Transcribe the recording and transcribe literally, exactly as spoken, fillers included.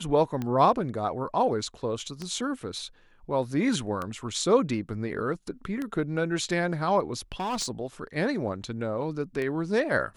welcome Robin got were always close to the surface, while these worms were so deep in the earth that Peter couldn't understand how it was possible for anyone to know that they were there.